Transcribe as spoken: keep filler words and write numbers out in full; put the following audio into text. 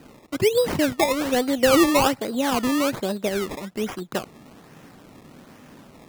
Dino's was that it rather than I was like, yeah, Dino's was that it until she dropped.